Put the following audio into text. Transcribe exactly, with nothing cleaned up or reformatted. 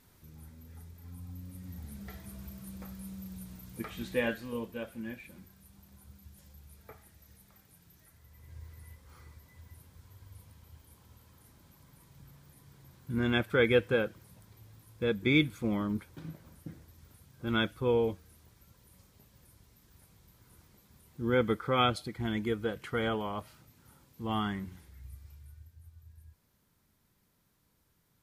which just adds a little definition. And then after I get that that bead formed, then I pull the rib across to kind of give that trail off line.